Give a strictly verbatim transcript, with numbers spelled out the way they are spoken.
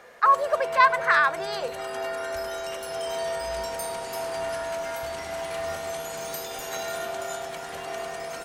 เอาพี่ก็ไปแก้ปัญหามาดิ